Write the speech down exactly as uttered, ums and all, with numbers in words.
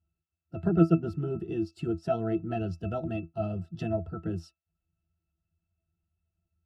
The purpose of this move is to accelerate Meta's development of general-purpose